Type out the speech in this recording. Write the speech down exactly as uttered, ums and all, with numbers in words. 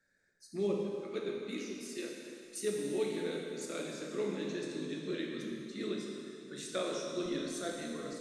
Смотрят, об этом пишут все. Все блогеры отписались, огромная часть аудитории возмутилась, посчитала, что блогеры сами его рассказывают.